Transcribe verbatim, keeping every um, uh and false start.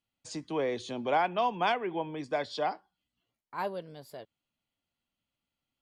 situation, but I know Mary won't miss that shot. I wouldn't miss it.